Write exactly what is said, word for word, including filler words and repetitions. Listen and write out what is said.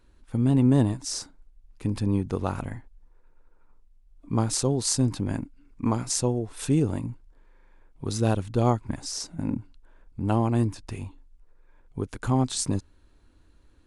For many minutes, continued the latter, my sole sentiment, my sole feeling, was that of darkness and non-entity, with the consciousness